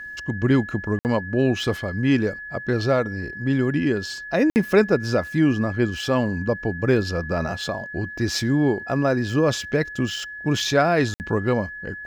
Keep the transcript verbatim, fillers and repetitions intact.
descobriu que o programa Bolsa Família, apesar de melhorias, ainda enfrenta desafios na redução da pobreza da nação. O T C U analisou aspectos cruciais do programa,